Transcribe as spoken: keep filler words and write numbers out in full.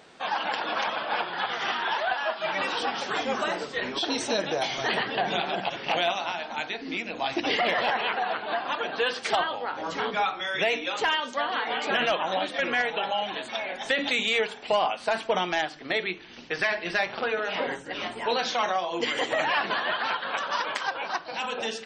She said that. Well, I, I didn't mean it like that. How about this couple? Who got married? They, the child bride. No, no. Who's been married the longest? Fifty years plus. That's what I'm asking. Maybe is that is that clearer? Yes. Well, let's start all over again. How about this